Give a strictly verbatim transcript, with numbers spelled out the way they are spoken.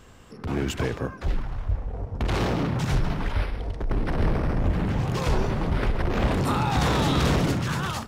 Newspaper.